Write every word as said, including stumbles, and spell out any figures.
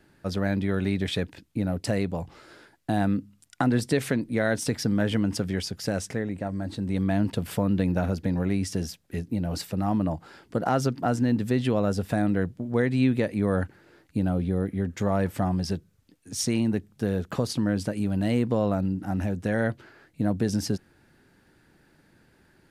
around your leadership, you know, table. Um, and there's different yardsticks and measurements of your success. Clearly, Gavin mentioned the amount of funding that has been released is, is you know, is phenomenal. But as a as an individual, as a founder, where do you get your, you know, your your drive from? Is it seeing the, the customers that you enable and, and how their, you know, businesses?